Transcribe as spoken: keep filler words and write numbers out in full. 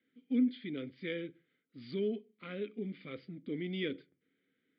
und finanziell so allumfassend dominiert.